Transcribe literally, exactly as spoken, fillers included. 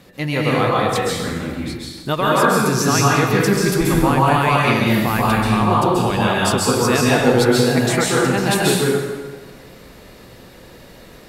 any other iPad screen you use. Now there are some design differences between the Wi-Fi and the five G model to point out. So for example, there's an extra antenna strip